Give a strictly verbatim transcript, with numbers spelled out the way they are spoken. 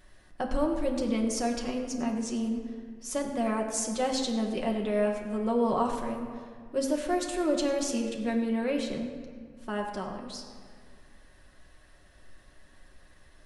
A poem printed in Sartain's magazine, sent there at the suggestion of the editor of the Lowell Offering, was the first for which I received remuneration, five dollars.